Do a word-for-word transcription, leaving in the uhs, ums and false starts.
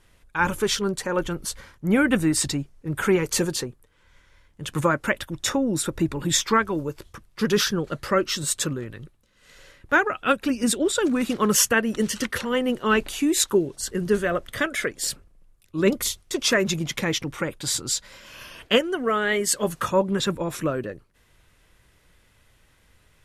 artificial intelligence, neurodiversity and creativity, and to provide practical tools for people who struggle with traditional approaches to learning. Barbara Oakley is also working on a study into declining I Q scores in developed countries, linked to changing educational practices and the rise of cognitive offloading.